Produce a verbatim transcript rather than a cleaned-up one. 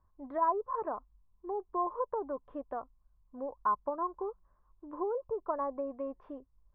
Driver, ମୁଁ ବହୁତ ଦୁଃଖିତ। ମୁଁ ଆପଣଙ୍କୁ ଭୁଲ ଠିକଣା ଦେଇ ଦେଇଛି।